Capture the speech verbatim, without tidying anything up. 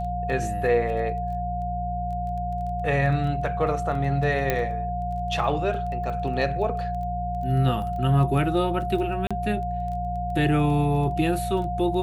Este... Eh, ¿te acuerdas también de Chowder en Cartoon Network? No, no me acuerdo particularmente, pero pienso un poco